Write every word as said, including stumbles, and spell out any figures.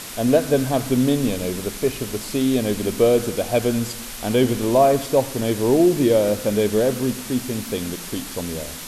And let them have dominion over the fish of the sea, and over the birds of the heavens, and over the livestock, and over all the earth, and over every creeping thing that creeps on the earth.